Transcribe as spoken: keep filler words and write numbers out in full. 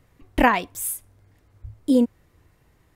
tribes. In